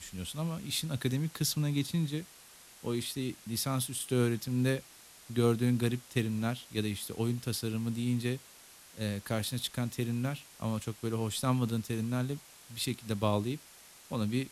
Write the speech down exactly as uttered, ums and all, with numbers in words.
düşünüyorsun ama işin akademik kısmına geçince o işte lisansüstü öğretimde gördüğün garip terimler ya da işte oyun tasarımı deyince e, karşına çıkan terimler ama çok böyle hoşlanmadığın terimlerle bir şekilde bağlayıp ona bir